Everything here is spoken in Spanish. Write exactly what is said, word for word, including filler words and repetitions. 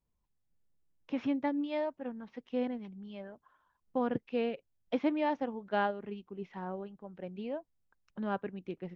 que sientan miedo, pero no se queden en el miedo, porque ese miedo a ser juzgado, ridiculizado o incomprendido no va a permitir que se